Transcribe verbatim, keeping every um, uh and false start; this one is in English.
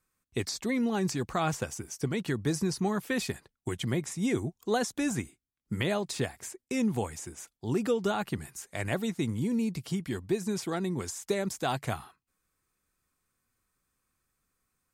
It streamlines your processes to make your business more efficient, which makes you less busy. Mail checks, invoices, legal documents, and everything you need to keep your business running with Stamps dot com.